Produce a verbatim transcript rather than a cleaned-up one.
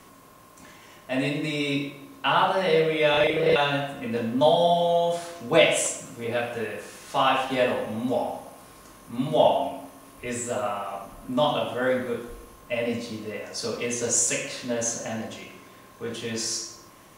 And in the other area, in the northwest, we have the five yellow Mwang. Mwang is uh, not a very good energy there, so it's a sickness energy, which is